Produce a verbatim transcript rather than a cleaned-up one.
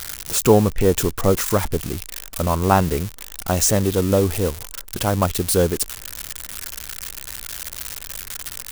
The storm appeared to approach rapidly, and on landing, I ascended a low hill, that I might observe its